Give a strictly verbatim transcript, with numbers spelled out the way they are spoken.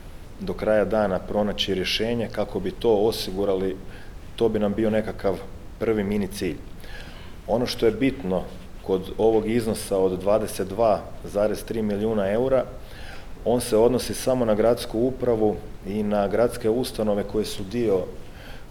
do kraja dana pronaći rješenje kako bi to osigurali, to bi nam bio nekakav prvi mini cilj. Ono što je bitno kod ovog iznosa od dvadeset dva zarez tri milijuna eura, on se odnosi samo na gradsku upravu i na gradske ustanove koje su dio